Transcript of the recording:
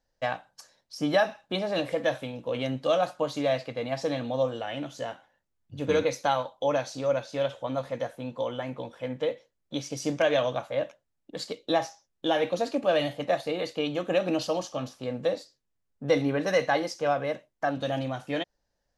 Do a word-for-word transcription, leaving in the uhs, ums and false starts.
O sea, si ya piensas en el G T A cinco y en todas las posibilidades que tenías en el modo online, o sea, yo creo Ujú. que he estado horas y horas y horas jugando al G T A cinco online con gente y es que siempre había algo que hacer. Es que las, la de cosas que puede haber en el G T A seis es que yo creo que no somos conscientes del nivel de detalles que va a haber tanto en animaciones